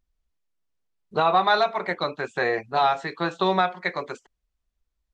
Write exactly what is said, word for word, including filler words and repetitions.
No, va mala porque contesté. No, sí, estuvo mal porque contesté.